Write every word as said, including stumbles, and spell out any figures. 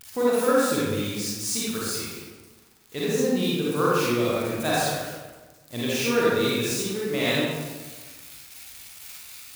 For the first of these, secrecy, it is indeed the virtue of a confessor, and assuredly the secret man